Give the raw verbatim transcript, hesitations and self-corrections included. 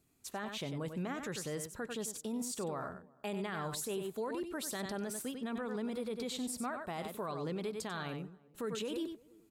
Satisfaction with mattresses purchased in-store. And now save forty percent on the Sleep Number limited edition smart bed for a limited time. For J D